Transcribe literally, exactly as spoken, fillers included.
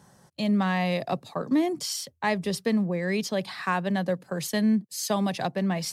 in my apartment, I've just been wary to like have another person so much up in my